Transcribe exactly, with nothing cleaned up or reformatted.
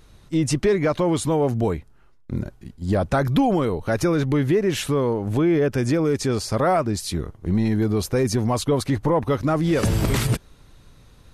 и теперь готовы снова в бой. Я так думаю. Хотелось бы верить, что вы это делаете с радостью. Имею в виду, стоите в московских пробках на въезд.